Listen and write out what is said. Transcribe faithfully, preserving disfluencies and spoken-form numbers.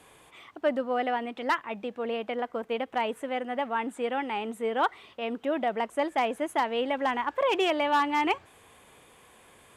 അപ്പോൾ ഇതുപോലെ വന്നിട്ടുള്ള അടിപൊളിയായിട്ടുള്ള കുർത്തിയുടെ പ്രൈസ് വരുന്നത് one zero nine zero M to double X L sizes available ആണ്. അപ്പോൾ റെഡി അല്ലേ വാങ്ങാൻ?